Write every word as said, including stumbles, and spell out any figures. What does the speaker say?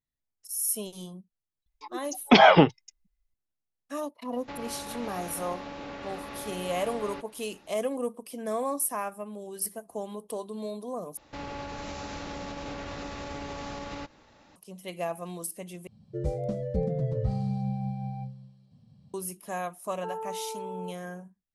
Sim. Ai, ah, cara, é triste demais, ó. Porque era um grupo que era um grupo que não lançava música como todo mundo lança, que entregava música de música fora da caixinha.